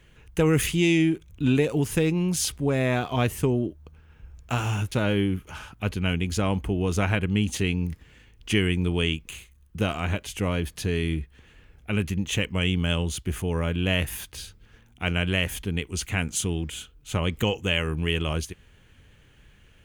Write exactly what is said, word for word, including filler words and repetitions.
There were a few little things where I thought, uh, so I don't know, an example was I had a meeting during the week that I had to drive to, and I didn't check my emails before I left, and I left and it was cancelled. So I got there and realised it.